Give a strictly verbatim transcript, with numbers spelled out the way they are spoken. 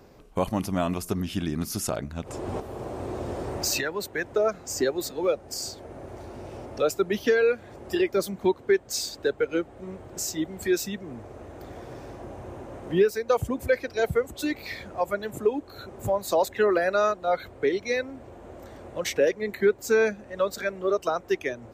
Hören wir uns einmal an, was der Michelene zu sagen hat. Servus Peter, servus Robert. Da ist der Michael, direkt aus dem Cockpit der berühmten sieben vier sieben. Wir sind auf Flugfläche dreihundertfünfzig auf einem Flug von South Carolina nach Belgien und steigen in Kürze in unseren Nordatlantik ein.